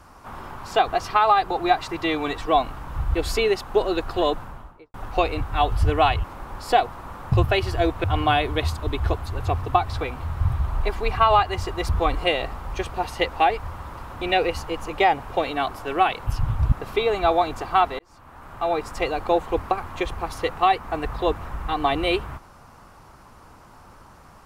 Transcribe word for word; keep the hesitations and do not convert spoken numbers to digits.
So let's highlight what we actually do when it's wrong. You'll see this butt of the club is pointing out to the right. So, club face is open and my wrist will be cupped at the top of the backswing. If we highlight this at this point here, just past hip height, you notice it's again pointing out to the right. The feeling I want you to have is, I want you to take that golf club back just past hip height and the club at my knee.